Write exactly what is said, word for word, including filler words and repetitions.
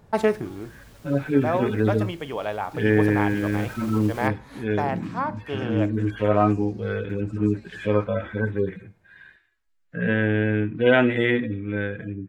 น่าเชื่อถือแล้วแล้วจะมีประโยชน์อะไรล่ะไปโฆษณาดีกว่าไหมใช่ไหมแต่ถ้าเกิดيعني